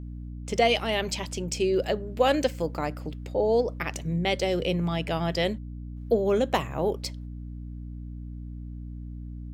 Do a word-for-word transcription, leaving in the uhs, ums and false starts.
Today I am chatting to a wonderful guy called Paul at Meadow in My Garden, all about